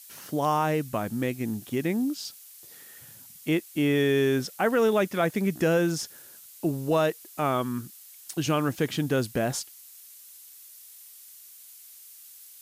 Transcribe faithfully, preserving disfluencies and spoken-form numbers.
Fly by Megan Giddings. It is, I really liked it. I think it does what um, genre fiction does best.